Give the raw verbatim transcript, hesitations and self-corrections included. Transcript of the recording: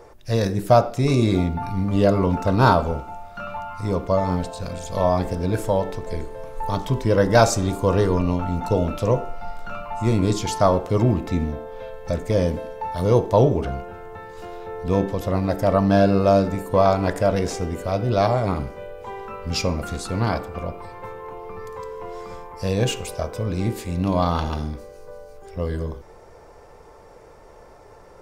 E difatti mi allontanavo. Io poi ho anche delle foto che quando tutti i ragazzi li correvano incontro, io invece stavo per ultimo perché avevo paura. Dopo tra una caramella di qua, una carezza di qua di là, mi sono affezionato proprio. E sono stato lì fino a, credo,